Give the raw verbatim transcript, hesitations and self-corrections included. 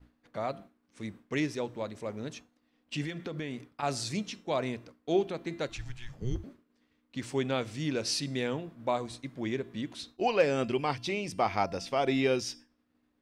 Fui preso e autuado em flagrante. Tivemos também, às vinte e quarenta, outra tentativa de roubo, que foi na Vila Simeão, bairros Ipueira, Picos. O Leandro Martins, Barradas Farias.